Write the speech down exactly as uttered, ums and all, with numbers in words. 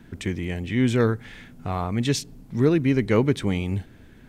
to the end user, um, and just really be the go-between